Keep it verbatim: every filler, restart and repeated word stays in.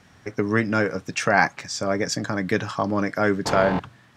the root note of the track, so I get some kind of good harmonic overtone.